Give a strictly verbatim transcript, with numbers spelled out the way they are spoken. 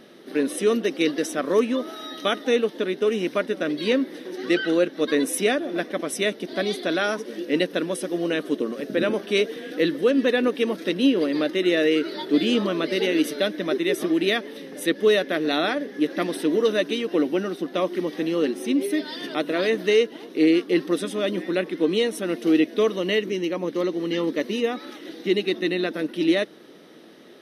comprensión de que el desarrollo parte de los territorios y parte también de poder potenciar las capacidades que están instaladas en esta hermosa comuna de Futrono. Esperamos que el buen verano que hemos tenido en materia de turismo, en materia de visitantes, en materia de seguridad, se pueda trasladar, y estamos seguros de aquello con los buenos resultados que hemos tenido del CIMSE a través de eh, el proceso de año escolar que comienza. Nuestro director, don Erwin, digamos, de toda la comunidad educativa, tiene que tener la tranquilidad